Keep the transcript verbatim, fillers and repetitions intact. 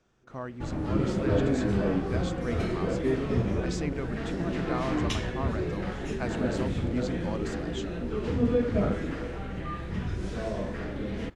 Car using one sledge to secure the best rate possible. I saved over two hundred dollars on my car rental as a result of using Auto Sledge.